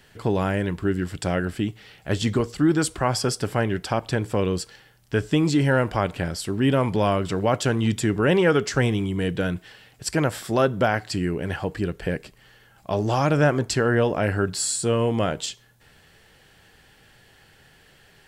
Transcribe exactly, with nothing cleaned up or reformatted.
eye and improve your photography. As you go through this process to find your top ten photos, the things you hear on podcasts or read on blogs or watch on YouTube or any other training you may have done, it's going to flood back to you and help you to pick. A lot of that material I heard so much.